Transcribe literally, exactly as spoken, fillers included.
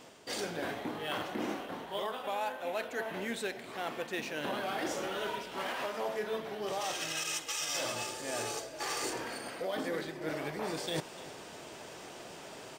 In there. Yeah. Dorkbot Electric Music Competition. Oh, nice. Oh, okay, don't pull it off. Yeah. Oh, I see what you're doing the same.